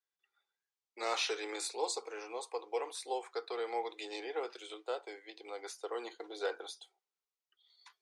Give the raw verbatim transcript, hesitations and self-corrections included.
Наше ремесло сопряжено с подбором слов, которые могут генерировать результаты в виде многосторонних обязательств.